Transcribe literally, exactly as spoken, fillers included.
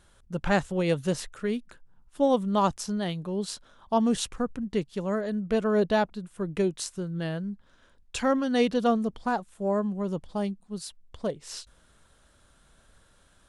The pathway of this creek, full of knots and angles, almost perpendicular and better adapted for goats than men, terminated on the platform where the plank was placed.